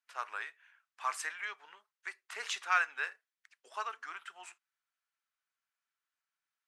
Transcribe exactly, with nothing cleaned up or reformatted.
tarlayı, parselliyor bunu ve tel çit halinde o kadar görüntü bozuk